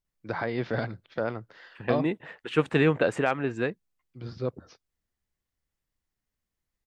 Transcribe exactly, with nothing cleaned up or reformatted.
ده حقيقي فعلا فعلا. اه فاهمني؟ شفت ليهم تأثير عامل ازاي. بالظبط.